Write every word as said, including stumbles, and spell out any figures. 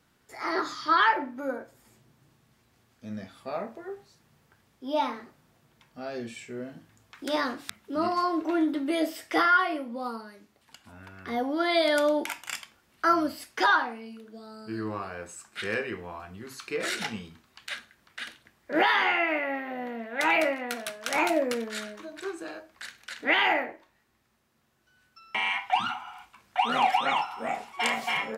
And harbors. In the harbors? Yeah. Are you sure? Yeah. No, I'm going to be a sky one. Mm. I will. I'm a scary one. You are a scary one. You scared me. Roar, roar, roar. What was that? Roar.